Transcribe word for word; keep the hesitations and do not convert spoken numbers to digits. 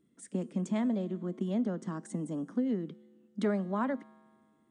get contaminated with the endotoxins include during water